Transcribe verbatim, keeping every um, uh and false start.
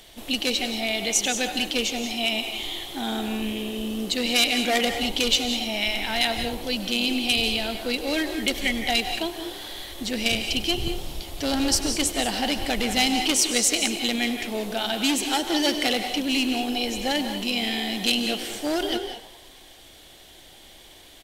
Application है, desktop application है, जो है एंड्रॉयड एप्लीकेशन है, या वो कोई गेम है या कोई और डिफरेंट टाइप का जो है, ठीक है। तो हम इसको किस तरह, हर एक का डिज़ाइन किस वे से इम्प्लीमेंट होगा। These authors are collectively known as the gang of four.